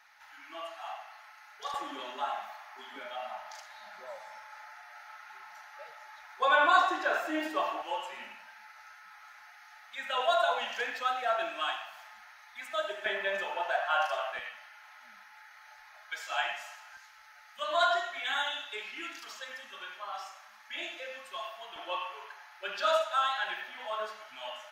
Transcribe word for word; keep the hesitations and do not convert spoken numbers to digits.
do not have. What in your life will you ever have? What my math teacher seems to have forgotten is that what I will eventually have in life is not dependent on what I had back then. Besides, the logic behind a huge percentage of the class being able to afford the workbook, but just I and a few others could not,